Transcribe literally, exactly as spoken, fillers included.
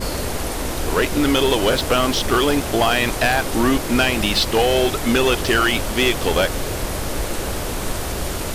Right in the middle of westbound Sterling line at Route ninety, stalled military vehicle. That